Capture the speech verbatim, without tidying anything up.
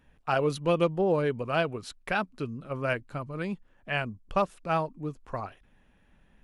I was but a boy, but I was captain of that company, and puffed out with pride.